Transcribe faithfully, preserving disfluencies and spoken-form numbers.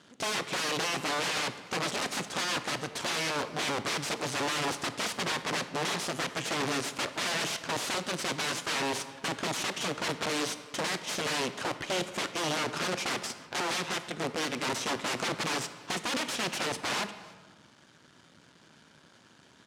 There was lots of talk at the time when Brexit was announced that this would open up massive opportunities for Irish consultancy-based firms and construction companies to actually compete for E U contracts and not have to compete against U K companies. Has that actually transpired?